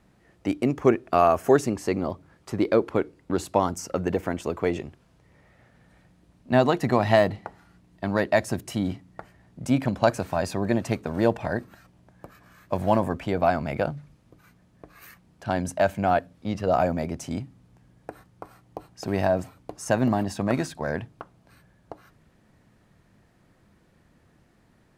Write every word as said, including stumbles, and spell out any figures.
the input uh, forcing signal to the output response of the differential equation. Now I'd like to go ahead and write x of t decomplexify, so we're going to take the real part of one over p of I omega times f naught e to the I omega t. So we have seven minus omega squared